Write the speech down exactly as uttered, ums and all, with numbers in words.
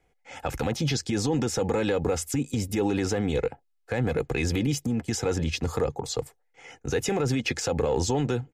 Автоматические зонды собрали образцы и сделали замеры. Камеры произвели снимки с различных ракурсов. Затем разведчик собрал зонды,